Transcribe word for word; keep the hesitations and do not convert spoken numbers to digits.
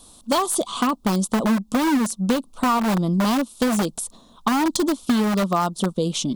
Thus it happens that we bring this big problem in metaphysics onto the field of observation.